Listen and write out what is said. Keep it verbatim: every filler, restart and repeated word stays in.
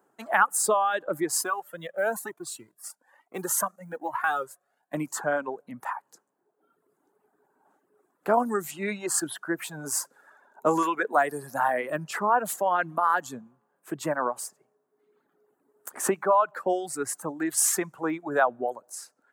outside of yourself and your earthly pursuits into something that will have an eternal impact. Go and review your subscriptions a little bit later today and try to find margin for generosity. See, God calls us to live simply with our wallets,